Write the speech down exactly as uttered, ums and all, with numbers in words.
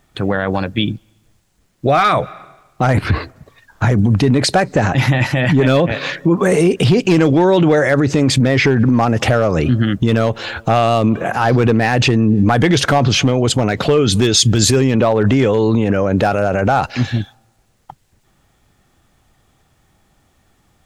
to where I want to be. Wow. I I didn't expect that, you know, in a world where everything's measured monetarily, mm-hmm. you know, um, I would imagine my biggest accomplishment was when I closed this bazillion dollar deal, you know, and da, da, da, da, da. Mm-hmm.